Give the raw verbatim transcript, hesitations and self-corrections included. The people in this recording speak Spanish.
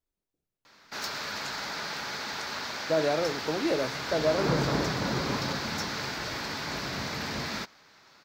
Dale, arranca, como quieras, dale, arranca.